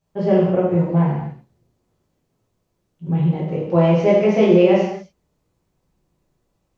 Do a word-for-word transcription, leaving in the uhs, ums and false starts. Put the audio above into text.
o sea, los propios humanos. Imagínate, puede ser que se llegue a...